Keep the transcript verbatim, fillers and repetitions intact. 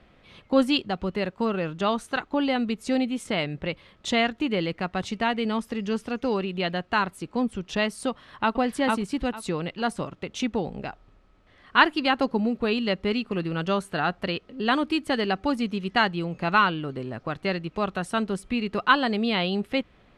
così da poter correr giostra con le ambizioni di sempre, certi delle capacità dei nostri giostratori di adattarsi con successo a qualsiasi situazione la sorte ci ponga. Archiviato comunque il pericolo di una giostra a tre, la notizia della positività di un cavallo del quartiere di Porta Santo Spirito all'anemia infettiva